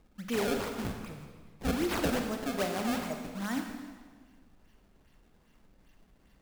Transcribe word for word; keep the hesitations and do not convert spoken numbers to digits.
Dear Peter, have you figured what to wear on your head tonight?